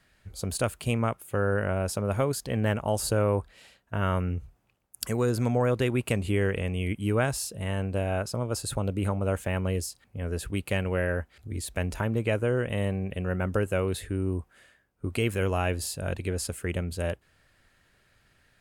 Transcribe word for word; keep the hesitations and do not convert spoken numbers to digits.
Some stuff came up for uh, some of the hosts, and then also um, it was Memorial Day weekend here in the U S, and uh, some of us just wanted to be home with our families, you know, this weekend where we spend time together and, and remember those who who gave their lives uh, to give us the freedoms that